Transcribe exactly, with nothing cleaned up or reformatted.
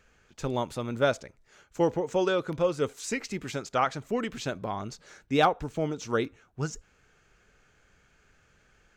to lump sum investing. For a portfolio composed of sixty percent stocks and forty percent bonds, the outperformance rate was